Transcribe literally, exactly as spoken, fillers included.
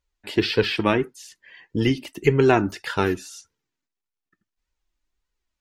Märkische Schweiz liegt im Landkreis